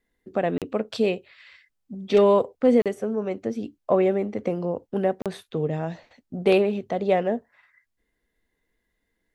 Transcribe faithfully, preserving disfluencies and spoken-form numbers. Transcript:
para mí porque yo, pues en estos momentos, y obviamente tengo una postura de vegetariana,